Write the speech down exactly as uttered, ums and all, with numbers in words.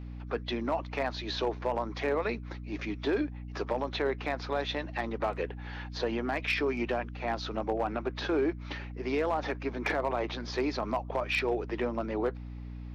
But do not cancel yourself voluntarily. If you do, it's a voluntary cancellation and you're buggered. So you make sure you don't cancel, number one. Number two, the airlines have given travel agencies, I'm not quite sure what they're doing on their website,